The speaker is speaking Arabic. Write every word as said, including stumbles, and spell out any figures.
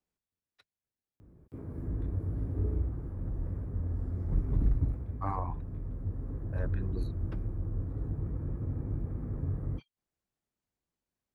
آه. آآ بالنسب